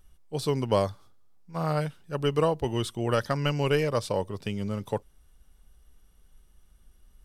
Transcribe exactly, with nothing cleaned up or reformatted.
Och så hon bara, nej, jag blir bra på att gå i skola. Jag kan memorera saker och ting under en kort